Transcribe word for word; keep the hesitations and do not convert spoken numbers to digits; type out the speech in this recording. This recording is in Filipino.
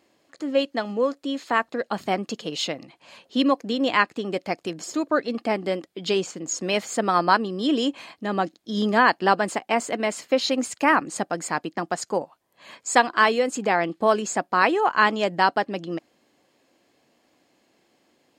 activate ng multi-factor authentication. Himok din ni Acting Detective Superintendent Jason Smith sa mga mamimili na mag-ingat laban sa S M S phishing scam sa pagsapit ng Pasko. Sang-ayon si Darren Pauly sa payo, aniya dapat maging